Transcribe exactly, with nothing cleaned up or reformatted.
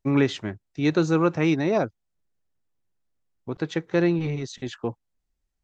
English में, तो ये तो जरूरत है ही ना यार। वो तो चेक करेंगे ही इस चीज को।